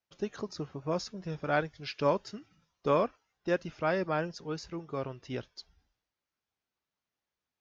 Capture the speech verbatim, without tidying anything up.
Artikel zur Verfassung der Vereinigten Staaten dar, der die freie Meinungsäußerung garantiert.